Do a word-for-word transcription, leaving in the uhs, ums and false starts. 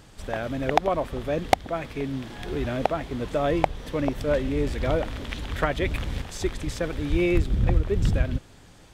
There. I mean, they're a one-off event back in, you know, back in the day, twenty, thirty years ago. Tragic. sixty, seventy years people have been standing